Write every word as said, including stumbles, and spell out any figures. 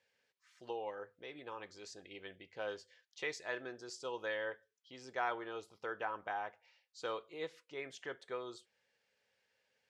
floor, maybe non-existent even, because Chase Edmonds is still there. He's the guy we know is the third down back. So if game script goes